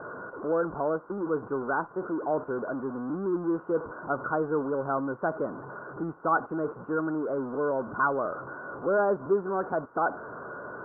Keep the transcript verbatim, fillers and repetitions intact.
Foreign policy was drastically altered under the new leadership of Kaiser Wilhelm the Second, who sought to make Germany a world power. Whereas Bismarck had sought